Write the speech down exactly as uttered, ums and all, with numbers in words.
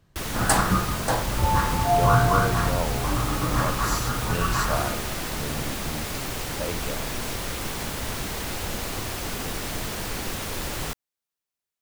don't really know what's inside the bacon.